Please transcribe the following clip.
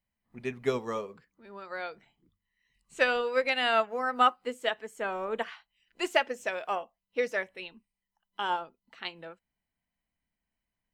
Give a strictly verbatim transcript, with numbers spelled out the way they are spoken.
We did go rogue. We went rogue. So we're going to warm up this episode. This episode, oh, here's our theme. Uh, kind of.